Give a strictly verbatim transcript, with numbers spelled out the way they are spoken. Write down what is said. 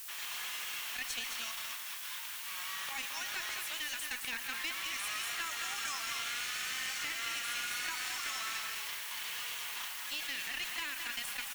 Braccetto. Poi molta attenzione alla staccata, vertice sinistra uno, vertice sinistra uno, in ritardo a destra.